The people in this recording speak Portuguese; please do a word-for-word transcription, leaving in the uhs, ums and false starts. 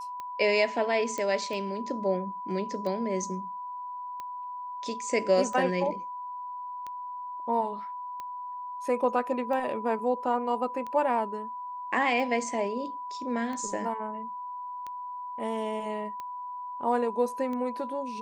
Eu ia falar isso, eu achei muito bom, muito bom mesmo. O que que você E gosta vai, vol- nele? ó, sem contar que ele vai, vai voltar a nova temporada. Ah, é? Vai sair? Que massa. Vai. É, olha, eu gostei muito do